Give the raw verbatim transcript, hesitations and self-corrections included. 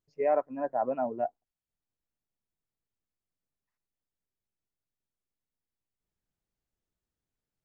يعرف ان انا تعبان او لا.